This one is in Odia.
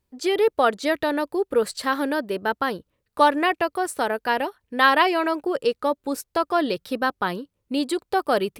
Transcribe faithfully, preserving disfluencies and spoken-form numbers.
ରାଜ୍ୟରେ ପର୍ଯ୍ୟଟନକୁ ପ୍ରୋତ୍ସାହନ ଦେବା ପାଇଁ କର୍ଣ୍ଣାଟକ ସରକାର ନାରାୟଣଙ୍କୁ ଏକ ପୁସ୍ତକ ଲେଖିବା ପାଇଁ ନିଯୁକ୍ତ କରିଥିଲେ ।